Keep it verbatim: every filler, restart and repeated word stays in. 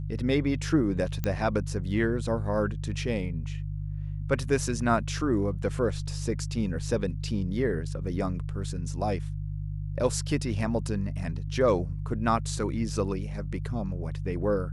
It may be true that the habits of years are hard to change, but this is not true of the first sixteen or seventeen years of a young person's life, else Kitty Hamilton and Joe could not so easily have become what they were.